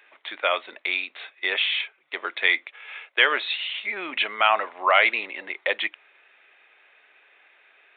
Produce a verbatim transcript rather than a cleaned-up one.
two thousand eight-ish, give or take, there was huge amount of writing in the education